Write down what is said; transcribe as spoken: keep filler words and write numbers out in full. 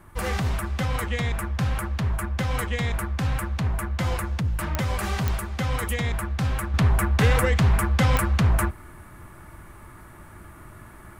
Go again. Go again. Go, go, go again. Here we go.